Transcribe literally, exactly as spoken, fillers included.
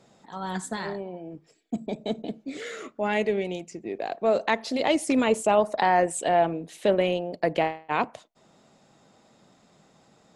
I'll ask that. Mm. Why do we need to do that? Well, actually, I see myself as um, filling a gap.